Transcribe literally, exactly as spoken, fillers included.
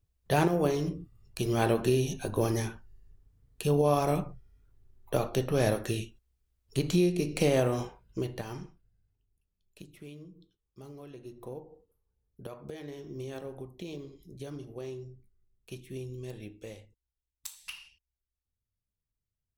Dano weng kinywalogi agonya ki woro dok ki twerogi. Gitye ki kero me tam ki cwiny ma ngoligi kop dok bene mito gutim jami weng ki cwiny me ribbe.